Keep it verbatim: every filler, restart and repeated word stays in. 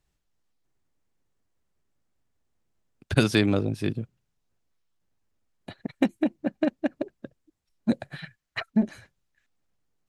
Pero sí, más sencillo.